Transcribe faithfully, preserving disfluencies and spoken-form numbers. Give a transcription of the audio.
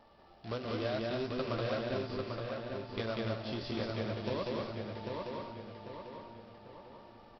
Bueno, ya de esta manera queda muchísimo mejor.